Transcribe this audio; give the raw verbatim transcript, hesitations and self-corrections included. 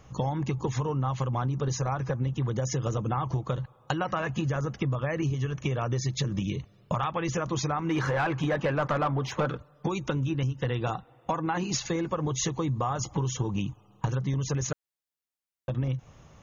कौम के कुफ्र और नाफरमानी पर इसरार करने की वजह से गजबनाक होकर अल्लाह ताला की इजाजत के बगैर ही हिजरत के इरादे से चल दिए। और आप अलैहिस्सलाम ने यह ख्याल किया कि अल्लाह ताला मुझ पर कोई तंगी नहीं करेगा और ना ही इस फेल पर मुझसे कोई बाज पुरुष होगी। हजरत यूनुस अलैहिस्सलाम ने